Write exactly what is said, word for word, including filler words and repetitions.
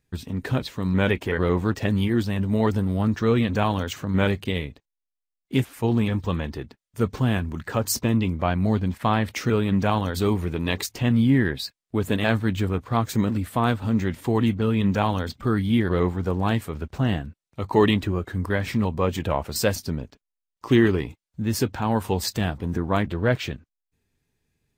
in cuts from Medicare over ten years and more than one trillion dollars from Medicaid. If fully implemented, the plan would cut spending by more than five trillion dollars over the next ten years, with an average of approximately five hundred forty billion dollars per year over the life of the plan, according to a Congressional Budget Office estimate. Clearly, this is a powerful step in the right direction.